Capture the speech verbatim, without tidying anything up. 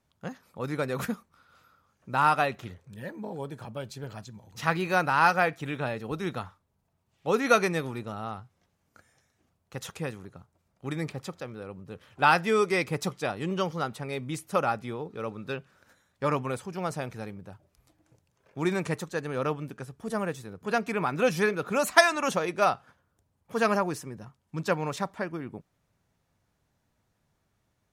에? 어디 가냐고요? 나아갈 길. 예, 뭐 어디 가봐야 집에 가지 뭐. 자기가 나아갈 길을 가야지. 어딜 가? 어딜 가겠냐고 우리가. 개척해야지 우리가. 우리는 개척자입니다, 여러분들. 라디오계 개척자 윤정수 남창의 미스터 라디오 여러분들. 여러분의 소중한 사연 기다립니다. 우리는 개척자지만 여러분들께서 포장을 해주셔야 됩니다. 포장기를 만들어주셔야 됩니다. 그런 사연으로 저희가 포장을 하고 있습니다. 문자번호 샵 팔구일공.